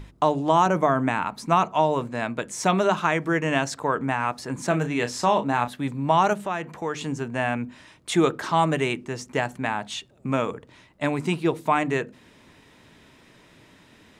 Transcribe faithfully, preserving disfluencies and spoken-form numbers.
A lot of our maps, not all of them, but some of the hybrid and escort maps and some of the assault maps, we've modified portions of them to accommodate this deathmatch mode. And we think you'll find it